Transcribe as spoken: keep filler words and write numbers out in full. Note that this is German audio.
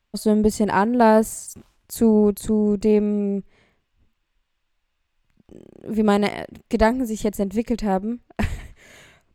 so ein bisschen Anlass zu, zu dem, wie meine Gedanken sich jetzt entwickelt haben.